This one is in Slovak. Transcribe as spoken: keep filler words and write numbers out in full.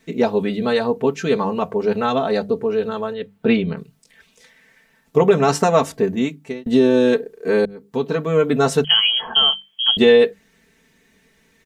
Ja ho vidím a ja ho počujem a on ma požehnáva a ja to požehnávanie príjmem. Problém nastáva vtedy, keď e, potrebujeme byť na svete, kde